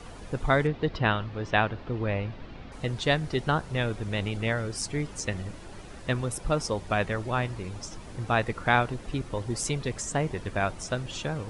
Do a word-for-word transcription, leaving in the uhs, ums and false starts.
The part of the town was out of the way, and Jem did not know the many narrow streets in it, and was puzzled by their windings, and by the crowd of people who seemed excited about some show.